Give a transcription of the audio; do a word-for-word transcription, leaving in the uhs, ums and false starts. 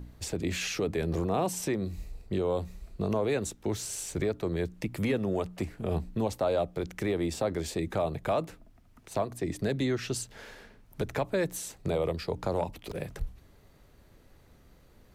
Mēs arī šodien runāsim, jo no, no vienas puses rietumi ir tik vienoti nostājā pret Krievijas agresiju kā nekad, sankcijas nebijušas, bet kāpēc nevaram šo karu apturēt?